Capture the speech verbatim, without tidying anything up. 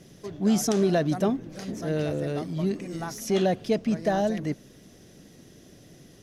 huit cent mille habitants. Euh, c'est la capitale des